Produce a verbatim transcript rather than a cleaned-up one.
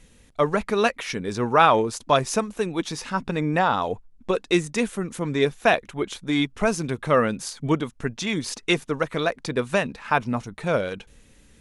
A recollection is aroused by something which is happening now, but is different from the effect which the present occurrence would have produced if the recollected event had not occurred.